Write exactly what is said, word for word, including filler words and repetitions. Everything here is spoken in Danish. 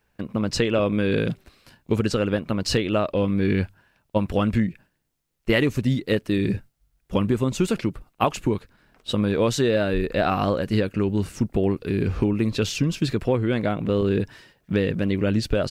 når man taler om, øh, hvorfor det er så relevant, når man taler om, øh, om Brøndby. Det er det jo fordi, at øh, Brøndby har fået en søsterklub, Augsburg, som øh, også er, øh, er ejet af det her Global Football øh, Holdings. Jeg synes, vi skal prøve at høre en gang, hvad, øh, hvad, hvad Nikolaj Lisberg